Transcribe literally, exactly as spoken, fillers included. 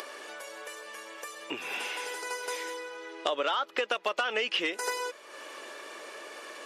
अब रात के तो पता नहीं खे,